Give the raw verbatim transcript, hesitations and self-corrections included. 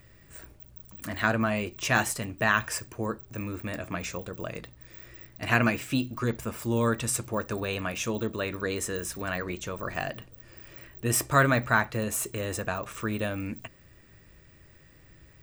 And how do my chest and back support the movement of my shoulder blade? And how do my feet grip the floor to support the way my shoulder blade raises when I reach overhead? This part of my practice is about freedom.